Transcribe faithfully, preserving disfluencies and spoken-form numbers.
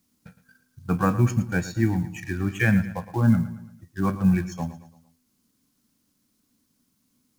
с добродушно красивым, чрезвычайно спокойным и твёрдым лицом.